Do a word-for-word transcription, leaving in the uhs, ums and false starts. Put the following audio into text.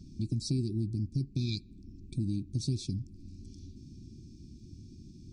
You can see that we've been put back to the position